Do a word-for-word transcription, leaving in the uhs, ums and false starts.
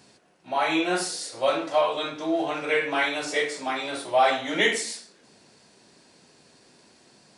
minus one thousand two hundred minus x minus y units